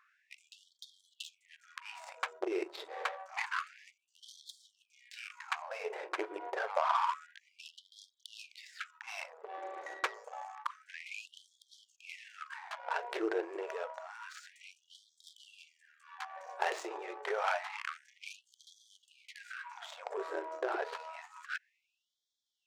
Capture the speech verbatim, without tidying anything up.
Bitch. Give me the mom. I killed a nigga. I seen your girl. She was a dodgy.